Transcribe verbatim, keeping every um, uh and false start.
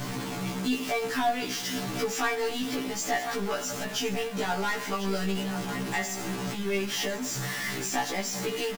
It encouraged to finally take the step towards achieving their lifelong learning aspirations, such as taking